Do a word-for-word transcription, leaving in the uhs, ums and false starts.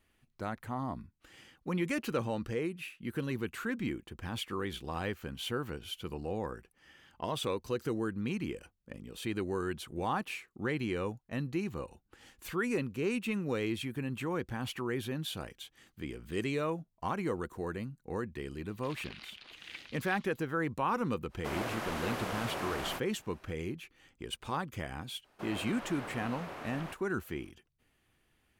dot com. When you get to the homepage, you can leave a tribute to Pastor Ray's life and service to the Lord. Also, click the word Media, and you'll see the words Watch, Radio, and Devo. Three engaging ways you can enjoy Pastor Ray's insights via video, audio recording, or daily devotions. In fact, at the very bottom of the page, you can link to Pastor Ray's Facebook page, his podcast, his YouTube channel, and Twitter feed.